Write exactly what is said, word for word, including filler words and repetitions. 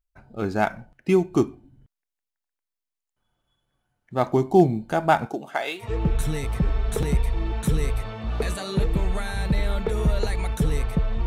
ở dạng tiêu cực. Và cuối cùng các bạn cũng hãy click, click, click.